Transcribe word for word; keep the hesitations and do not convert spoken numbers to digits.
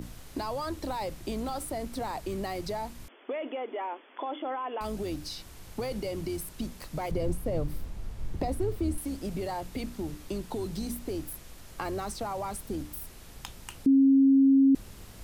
na one tribe in north central in naija wey get their cultural language wey dem dey speak by themselves. Person fit see Ibira people in Kogi state and Nasarawa state.